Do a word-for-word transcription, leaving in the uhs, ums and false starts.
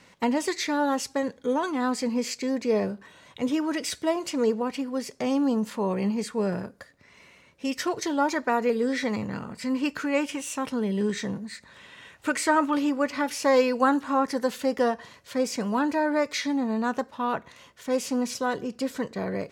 And as a child, I spent long hours in his studio, and he would explain to me what he was aiming for in his work. He talked a lot about illusion in art, and he created subtle illusions. For example, he would have, say, one part of the figure facing one direction and another part facing a slightly different direction.